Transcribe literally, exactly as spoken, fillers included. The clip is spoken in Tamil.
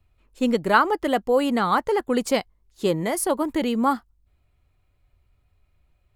எங்க கிராமத்துல போய் நான் ஆத்துல குளிச்சேன், என்ன சுகம் தெரியுமா?